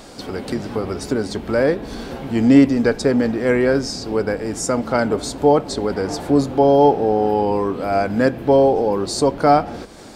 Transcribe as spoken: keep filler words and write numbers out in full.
For the kids, for the students to play. You need entertainment areas, whether it's some kind of sport, whether it's football or uh, netball or soccer.